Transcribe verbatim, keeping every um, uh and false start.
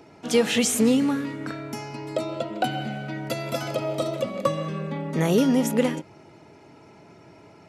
Девший снимок, наивный взгляд.